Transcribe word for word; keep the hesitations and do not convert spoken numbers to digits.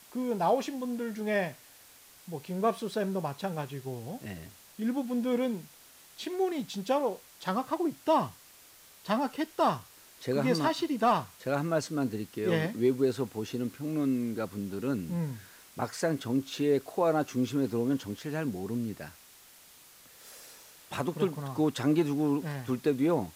그 나오신 분들 중에 뭐 김갑수 쌤도 마찬가지고 네. 일부 분들은 친문이 진짜로 장악하고 있다. 장악했다. 제가 그게 사실이다. 마, 제가 한 말씀만 드릴게요. 예. 외부에서 보시는 평론가 분들은 음. 막상 정치의 코어나 중심에 들어오면 정치를 잘 모릅니다. 바둑 들고 장기 두고 예. 둘 때도요.